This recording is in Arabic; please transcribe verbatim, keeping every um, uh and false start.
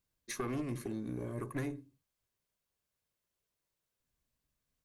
تشواميني في الركنية.